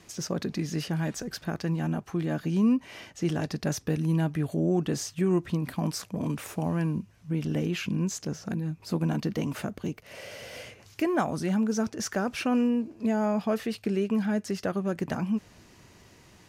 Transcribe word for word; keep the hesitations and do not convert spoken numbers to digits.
Das ist heute die Sicherheitsexpertin Jana Puljarin. Sie leitet das Berliner Büro des European Council on Foreign Relations. Das ist eine sogenannte Denkfabrik. Genau, Sie haben gesagt, es gab schon ja häufig Gelegenheit, sich darüber Gedanken